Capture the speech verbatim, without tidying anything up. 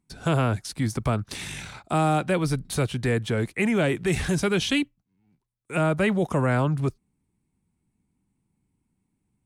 Excuse the pun. Uh, that was a, such a dad joke. Anyway, the, so the sheep, uh, they walk around with